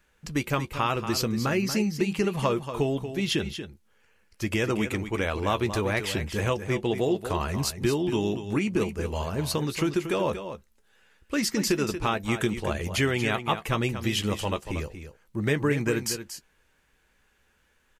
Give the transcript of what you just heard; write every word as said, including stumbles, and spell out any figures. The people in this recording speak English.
to become part of this amazing beacon of hope called Vision. Together we can put our love into action to help people of all kinds build or rebuild their lives on the truth of God. Please consider the part you can play during our upcoming Vision-a-thon appeal, remembering that it's